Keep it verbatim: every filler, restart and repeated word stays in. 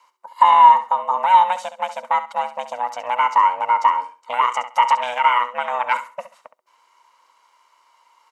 เออผมผมไม่ไม่คิดไม่คิดว่าไม่ไม่คิดว่าจะไม่น่าใจไม่น่าใจหรืออาจจะจะจะมีก็ได้ไม่รู้นะ